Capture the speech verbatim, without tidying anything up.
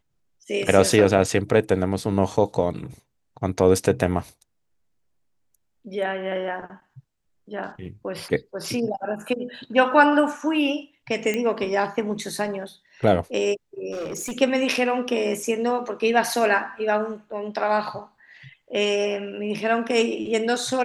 Sí, Pero sí, o cierto. sea, siempre tenemos un ojo con, con todo este tema. Ya, ya, ya, ya. Sí. Pues, Que, pues sí, la verdad es que yo cuando fui, que te digo que ya hace muchos años, claro, eh, eh, sí que me dijeron que siendo, porque iba sola, iba a un, a un trabajo, eh, me dijeron que yendo sola